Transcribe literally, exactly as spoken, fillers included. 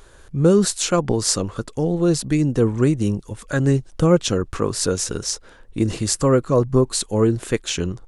Most troublesome had always been the reading of any torture processes, in historical books or in fiction.